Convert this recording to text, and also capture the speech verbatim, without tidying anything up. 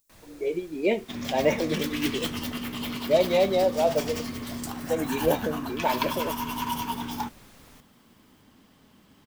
Vậy đi diễn, tại đây đi diễn. Nhớ nhớ nhớ có tụi sẽ bị diễn lên, diễn mạnh đó.